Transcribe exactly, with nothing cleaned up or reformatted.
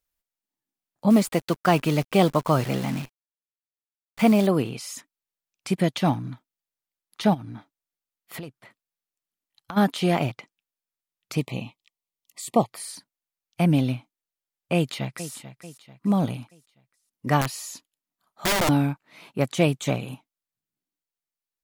Omistettu kaikille kelpokoirilleni. Penny Louise, Tipper John, John, Flip, Archie ja Ed, Tippy, Spots, Emily, Ajax, Molly, Gus, Homer ja J J.